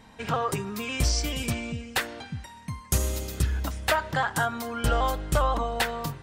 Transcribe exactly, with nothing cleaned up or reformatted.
Ho'imishi Afaka amuloto